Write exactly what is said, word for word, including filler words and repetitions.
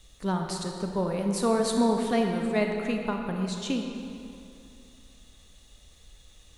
glanced at the boy and saw a small flame of red creep up on his cheek.